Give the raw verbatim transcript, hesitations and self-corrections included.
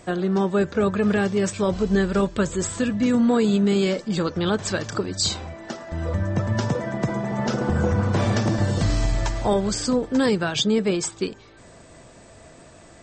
Ovo je program Radija Slobodna Evropa za Srbiju. Moje ime je Ljudmila Cvetković. Ovo su najvažnije vesti.